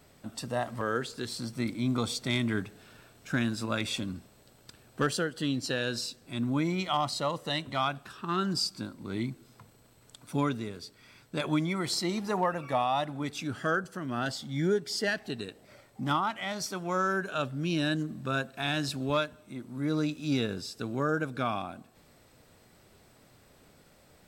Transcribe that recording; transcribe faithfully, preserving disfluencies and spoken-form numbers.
to that verse. This is the English Standard Translation. Verse thirteen says, "And we also thank God constantly for this, that when you received the word of God, which you heard from us, you accepted it, not as the word of men, but as what it really is, the word of God."